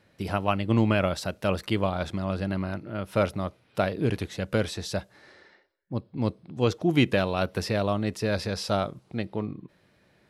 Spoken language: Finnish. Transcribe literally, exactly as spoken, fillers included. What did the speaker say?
ihan vaan niin kuin numeroissa, että olisi kivaa, jos meillä olisi enemmän First North tai yrityksiä pörssissä, mutta mut voisi kuvitella, että siellä on itse asiassa niin kuin